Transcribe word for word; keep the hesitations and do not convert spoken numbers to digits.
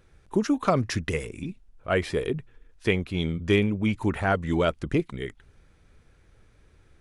"Could you come today?" I said, thinking then we could have you at the picnic.